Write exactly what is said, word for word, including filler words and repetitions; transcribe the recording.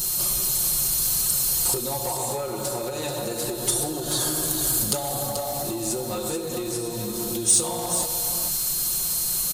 Prenant parfois le travers d'être trop dans les hommes avec les hommes de sens,